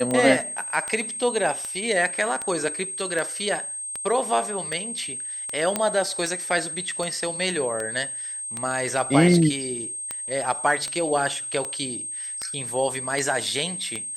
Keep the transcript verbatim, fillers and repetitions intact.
né? É, a criptografia é aquela coisa. A criptografia provavelmente é uma das coisas que faz o Bitcoin ser o melhor, né? Mas a parte E que é a parte que eu acho que é o que, que envolve mais a gente